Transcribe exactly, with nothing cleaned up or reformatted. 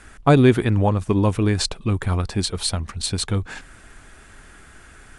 I live in one of the loveliest localities of San Francisco.